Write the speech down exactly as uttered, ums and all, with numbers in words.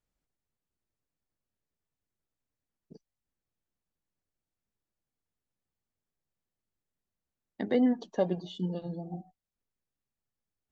Ya benimki tabii düşündüğün zaman.